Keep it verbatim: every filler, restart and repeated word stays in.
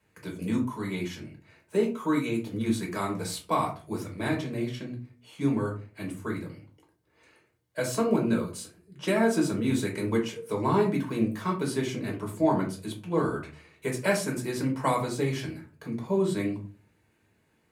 of new creation. They create music on the spot with imagination, humor, and freedom. As someone notes, jazz is a music in which the line between composition and performance is blurred. Its essence is improvisation, composing